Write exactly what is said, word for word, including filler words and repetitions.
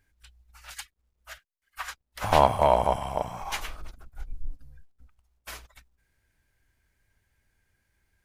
はあ。